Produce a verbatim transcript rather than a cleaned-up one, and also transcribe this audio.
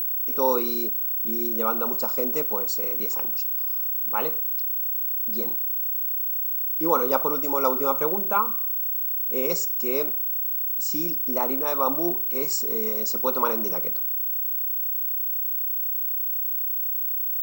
y, y llevando a mucha gente, pues eh, diez años, ¿vale? Bien. Y bueno, ya por último, la última pregunta es que si la harina de bambú es, eh, se puede tomar en dieta keto.